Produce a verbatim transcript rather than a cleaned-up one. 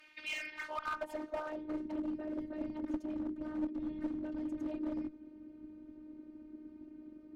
entertainment.